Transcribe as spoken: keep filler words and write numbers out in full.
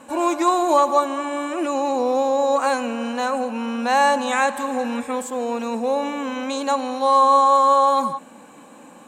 يخرجوا وظنوا أنهم مانعتهم حصونهم من الله